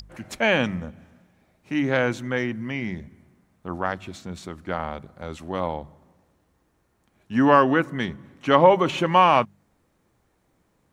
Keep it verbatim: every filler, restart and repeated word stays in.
ten, he has made me the righteousness of God as well. You are with me. Jehovah Shammah.